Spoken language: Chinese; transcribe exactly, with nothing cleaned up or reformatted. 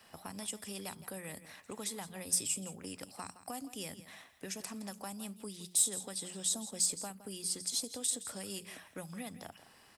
的话，那就可以两个人，如果是两个人一起去努力的话，观点，比如说他们的观念不一致，或者说生活习惯不一致，这些都是可以容忍的。